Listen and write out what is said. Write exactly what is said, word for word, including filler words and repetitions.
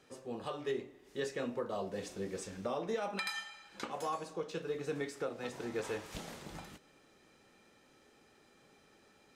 Spoon हल्दी ये इसके ऊपर डाल दें। इस तरीके से डाल दिया आपने। अब आप इसको अच्छे तरीके से मिक्स कर दें इस तरीके से।